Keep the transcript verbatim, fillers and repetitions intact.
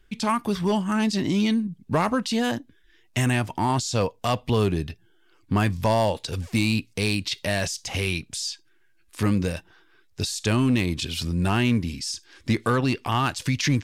you talk with Will Hines and Ian Roberts yet? And I've also uploaded my vault of V H S tapes from the the Stone Ages, the nineties, the early aughts, featuring